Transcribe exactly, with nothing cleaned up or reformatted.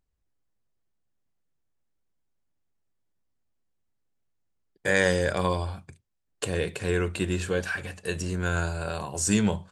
اه, آه. كاي- كايروكي دي شوية حاجات قديمة عظيمة.